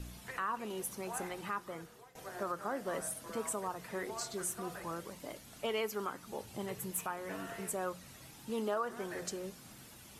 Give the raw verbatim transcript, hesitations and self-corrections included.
avenues to make something happen. But regardless, it takes a lot of courage to just move forward with it. It is remarkable and it's inspiring. And so you know a thing or two.